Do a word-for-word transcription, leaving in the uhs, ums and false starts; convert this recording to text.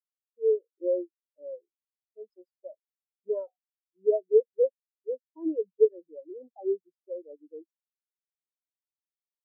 here is a pencil sketch. Now, yeah, there's, there's, there's plenty of glitter here. And even if I use the straight edge, there's